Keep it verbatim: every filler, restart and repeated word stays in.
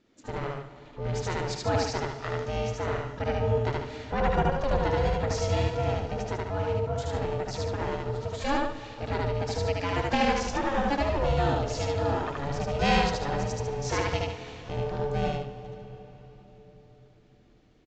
nuestra respuesta ante esta pregunta. Bueno, por último, también el presidente de este nuevo impulso de inversión para la construcción, el plan de inversión de carreteras, está lo que ha venido diciendo a través de videos, a través de este mensaje, en donde